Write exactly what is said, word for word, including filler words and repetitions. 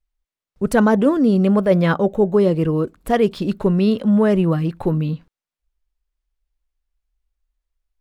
Utamaduni nĩ mũthenya ũkũngũyagĩrwo tarĩki ikũmi mweri wa ikũmi.